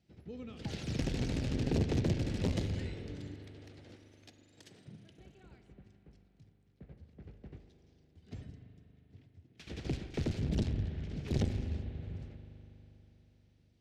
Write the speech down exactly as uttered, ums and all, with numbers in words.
Moving on.